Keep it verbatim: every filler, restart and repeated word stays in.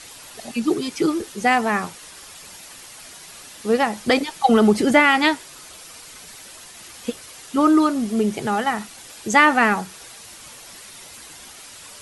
Ví dụ như chữ ra vào. Với cả đây nhá, cùng là một chữ ra nhá. Thì luôn luôn mình sẽ nói là ra vào.